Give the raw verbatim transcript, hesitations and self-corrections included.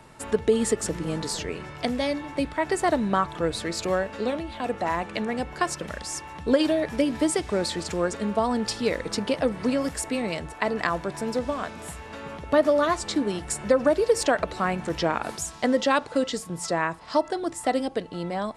the basics of the industry, and then they practice at a mock grocery store, learning how to bag and ring up customers. Later, they visit grocery stores and volunteer to get a real experience at an Albertsons or Vons. By the last two weeks, they're ready to start applying for jobs, and the job coaches and staff help them with setting up an email